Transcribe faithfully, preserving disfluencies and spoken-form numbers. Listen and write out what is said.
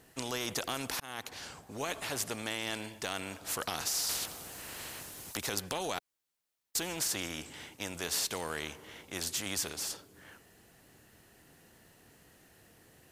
laid to unpack what has the man done for us. Because Boaz, we'll soon see in this story, is Jesus.